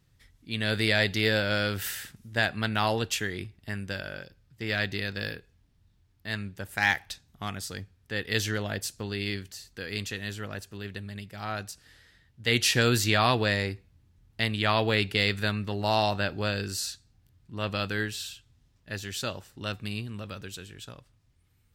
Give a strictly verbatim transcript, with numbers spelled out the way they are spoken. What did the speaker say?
you know, the idea of that monolatry and the the idea that, and the fact, honestly, that Israelites believed, the ancient Israelites believed in many gods. They chose Yahweh, and Yahweh gave them the law that was love others as yourself. Love me and love others as yourself.